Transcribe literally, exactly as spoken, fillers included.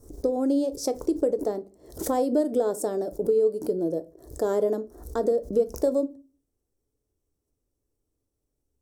തോണിയെ ശക്തിപ്പെടുത്താൻ fibre glass ആണ് ഉപയോഗിക്കുന്നത്. കാരണം അത് വ്യക്തവും